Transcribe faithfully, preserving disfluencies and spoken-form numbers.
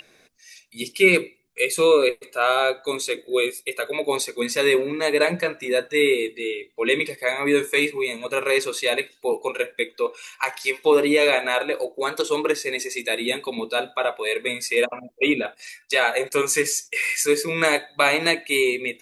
Y es que eso está, consecue- está como consecuencia de una gran cantidad de, de polémicas que han habido en Facebook y en otras redes sociales por- con respecto a quién podría ganarle o cuántos hombres se necesitarían como tal para poder vencer a un gorila. Ya, entonces, eso es una vaina que me